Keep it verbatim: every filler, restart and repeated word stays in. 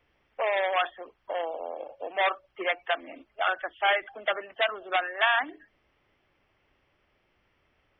o, o, o mort directament. El que es fa és comptabilitzar-los durant l'any